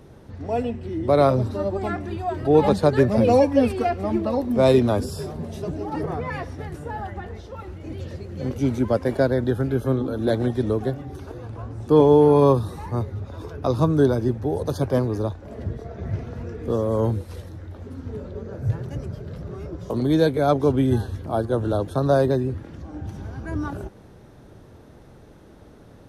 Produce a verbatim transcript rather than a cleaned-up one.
Маленький. Баран. बहुत अच्छा दिन था. Very nice. जी जी बातें कर रहे हैं, डिफरेंट डिफरेंट लैंग्वेज के लोग हैं. तो अल्हम्दुलिल्लाह जी बहुत अच्छा टाइम गुजरा. तो उम्मीद है कि आपको भी आज का व्लॉग पसंद आएगा जी.